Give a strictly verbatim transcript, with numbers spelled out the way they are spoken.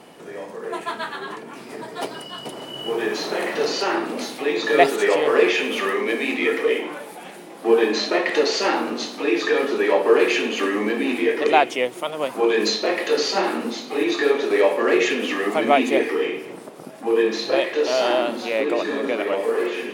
The operation room. Would Inspector Sands please go Left to the chair. operations room immediately? Would Inspector Sands please go to the operations room immediately? Good lad, Joe. Find the way. Would Inspector Sands please go to the operations room Find immediately? Right, Would Inspector uh, Sands yeah, please go, go to the operations